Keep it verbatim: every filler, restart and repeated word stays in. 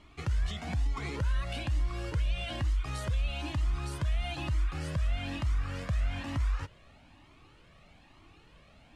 Keep moving. Rocking, reeling, swinging, swaying, swaying.